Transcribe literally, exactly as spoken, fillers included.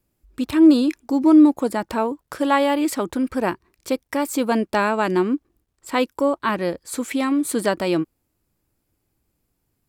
बिथांनि गुबुन मुंख'जाथाव खोलायारि सावथुनफोरा चेक्का चिवन्ता वानम, साइक' आरो सूफियाम सुजातायम।